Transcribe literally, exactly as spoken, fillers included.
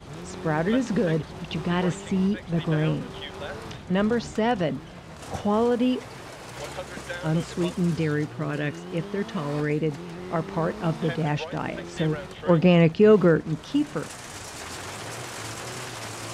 Sprouted is good, but you gotta see the grain. Number seven, quality unsweetened dairy products, if they're tolerated, are part of the DASH diet. So organic yogurt and kefir,